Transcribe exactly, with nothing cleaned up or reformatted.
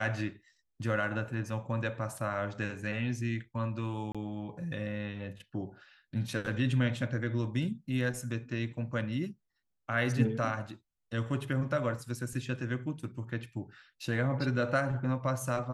de horário da televisão quando ia passar os desenhos e quando, é, tipo, a gente já via de manhã tinha T V Globinho e S B T e companhia, aí de Sim. tarde, eu vou te perguntar agora se você assistia a T V Cultura, porque, tipo, chegava uma período da tarde, quando eu passava